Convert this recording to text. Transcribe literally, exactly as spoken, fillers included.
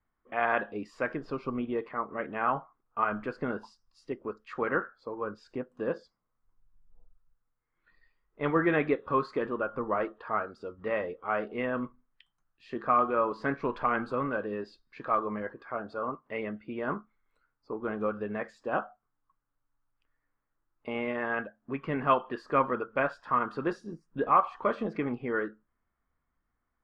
add a second social media account right now. I'm just going to stick with Twitter, so I'll go ahead and skip this. And we're going to get posts scheduled at the right times of day. I am Chicago Central Time Zone, that is Chicago American Time Zone, A M P M. So we're going to go to the next step. And we can help discover the best time. So this is the question is given here.